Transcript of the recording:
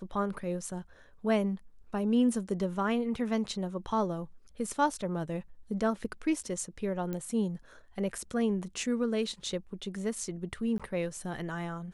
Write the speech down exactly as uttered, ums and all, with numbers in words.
upon Creusa when, by means of the divine intervention of Apollo, his foster mother, the Delphic priestess, appeared on the scene and explained the true relationship which existed between Creusa and Ion.